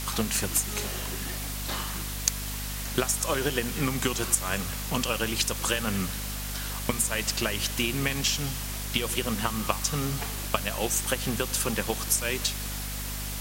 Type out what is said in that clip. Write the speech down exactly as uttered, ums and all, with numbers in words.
achtundvierzig. Lasst eure Lenden umgürtet sein und eure Lichter brennen und seid gleich den Menschen, die auf ihren Herrn warten, wann er aufbrechen wird von der Hochzeit